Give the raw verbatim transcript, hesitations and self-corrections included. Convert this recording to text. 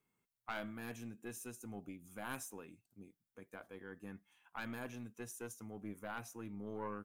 I imagine that this system will be vastly, let me make that bigger again. I imagine that this system will be vastly more